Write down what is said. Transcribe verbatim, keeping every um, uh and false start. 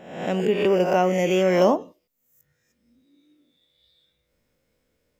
നമുക്ക് ഇട്ട് കൊടുക്കാവുന്നതേ ഉള്ളൂ.